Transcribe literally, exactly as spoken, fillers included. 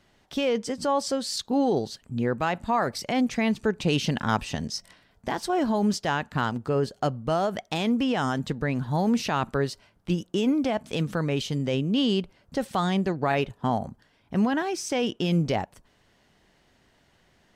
Kids, it's also schools, nearby parks, and transportation options. That's why Homes dot com goes above and beyond to bring home shoppers the in-depth information they need to find the right home. And when I say in-depth,